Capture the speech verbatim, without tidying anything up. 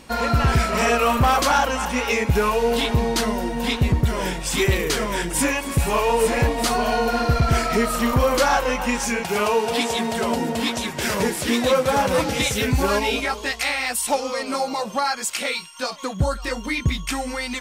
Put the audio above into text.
And all my riders getting dough. Yeah, tenfold. If you a rider, get your dough. If you a rider, get your dough. Getting money out the asshole, and all my riders caked up. The work that we be doing.